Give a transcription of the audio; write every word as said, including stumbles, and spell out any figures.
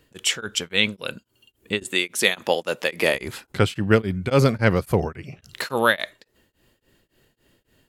the Church of England is the example that they gave. Because she really doesn't have authority. Correct.